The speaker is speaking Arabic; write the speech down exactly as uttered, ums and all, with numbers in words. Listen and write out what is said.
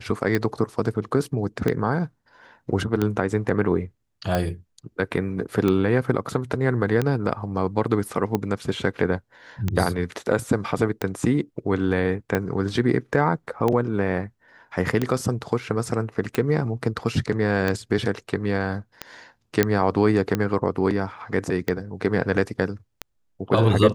شوف اي دكتور فاضي في القسم واتفق معاه، وشوف اللي انت عايزين تعملوا ايه. ايوه. لكن في اللي هي في الاقسام التانية المليانة، لا هم برضه بيتصرفوا بنفس الشكل ده. يعني بالظبط. بتتقسم حسب التنسيق، والتن... والجي بي اي بتاعك هو اللي هيخليك اصلا تخش مثلا في الكيمياء. ممكن تخش كيمياء سبيشال، كيمياء كيمياء عضوية، كيمياء غير عضوية، حاجات زي كده، وكيمياء اناليتيكال، وكل اه الحاجات بالظبط.